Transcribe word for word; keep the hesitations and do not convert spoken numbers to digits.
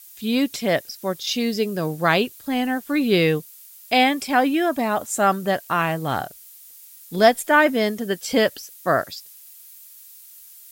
few tips for choosing the right planner for you and tell you about some that I love. Let's dive into the tips first.